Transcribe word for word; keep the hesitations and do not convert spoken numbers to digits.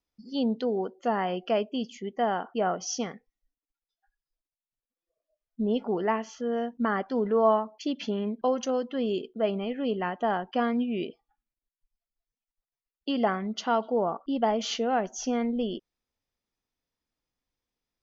印度在该地区的表现。尼古拉斯·马杜罗批评欧洲对委内瑞拉的干预。伊朗超过一百十二千例